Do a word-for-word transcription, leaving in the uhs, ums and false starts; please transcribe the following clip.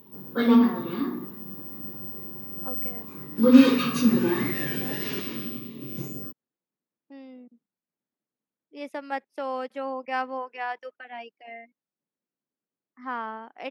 올라갑니다. Okay. 문이 닫힙니다. हुँ। ये सब मत सोच, जो हो गया वो हो गया, तू पढ़ाई कर। हाँ,